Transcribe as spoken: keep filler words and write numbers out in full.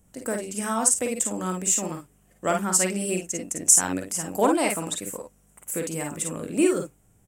Det gør de. De har også begge to nogle ambitioner. Ron har så ikke lige helt den, den samme, den samme grundlag for måske at få føre de her ambitioner ud i livet.